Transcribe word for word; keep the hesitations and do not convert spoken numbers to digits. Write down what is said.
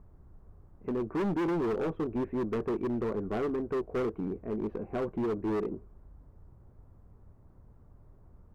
And a green building will also give you better indoor environmental quality and is a healthier building.